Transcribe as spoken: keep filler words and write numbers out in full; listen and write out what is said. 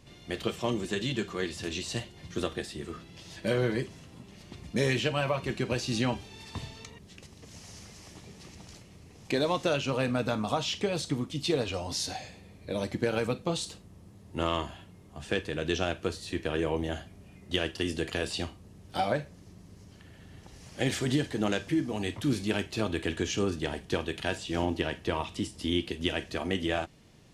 Maître Franck vous a dit de quoi il s'agissait? Je vous en prie, asseyez-vous. Euh, oui, oui. Mais j'aimerais avoir quelques précisions. Quel avantage aurait Madame Raschke à ce que vous quittiez l'agence? Elle récupérerait votre poste? Non. En fait, elle a déjà un poste supérieur au mien. Directrice de création. Ah ouais? Il faut dire que dans la pub, on est tous directeurs de quelque chose. Directeur de création, directeur artistique, directeur média.